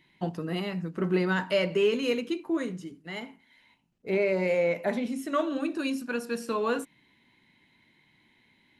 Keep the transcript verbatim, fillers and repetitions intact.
ponto, né? O problema é dele e ele que cuide, né? É, a gente ensinou muito isso para as pessoas.